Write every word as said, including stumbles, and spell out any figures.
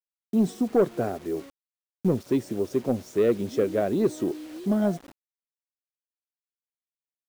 insuportável. Não sei se você consegue enxergar isso, mas